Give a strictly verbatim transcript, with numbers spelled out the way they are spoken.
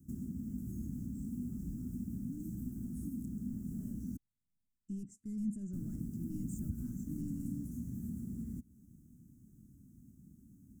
The experience as a wife to me is so fascinating.